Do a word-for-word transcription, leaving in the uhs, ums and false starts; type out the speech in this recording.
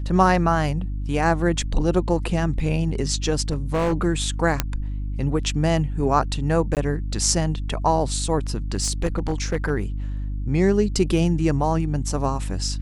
To my mind, the average political campaign is just a vulgar scrap in which men who ought to know better descend to all sorts of despicable trickery, merely to gain the emoluments of office.